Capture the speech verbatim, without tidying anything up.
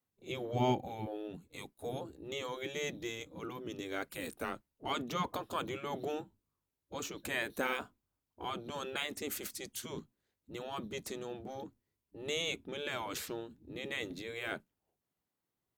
ìwọ̀ oòrùn Èkó ní orílẹ̀-èdè olómìnira kẹta. Ọjọ́ kọkàndínlógún oṣù kẹta ọdún nineteen fifty two ni wọ́n bí Tinubu ní ìpínlẹ̀ Ọ̀ṣun ní Nàìjíríà.